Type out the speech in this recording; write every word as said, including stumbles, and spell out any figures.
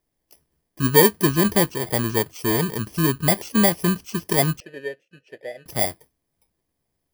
Die Weltgesundheitsorganisation empfiehlt maximal fünfzig Gramm zugesetzten Zucker am Tag.